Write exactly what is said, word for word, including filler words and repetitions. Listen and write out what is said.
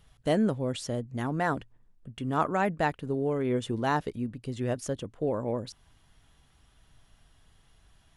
Then the horse said, "Now mount, but do not ride back to the warriors who laugh at you because you have such a poor horse."